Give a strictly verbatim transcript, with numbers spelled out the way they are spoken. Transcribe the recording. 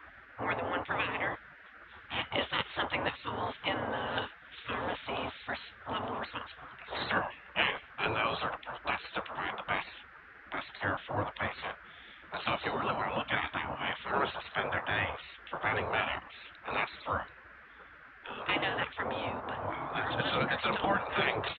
more than one provider. Is that something that falls in the pharmacy's first level of responsibility? Certainly. And, and those are the, that's to provide the best best care for the patient. And so if you really want to look at it that way, pharmacists spend their days preventing med-errors, and that's true. Um, I know that from you, but... Well, it's, it's, a, it's an important thing.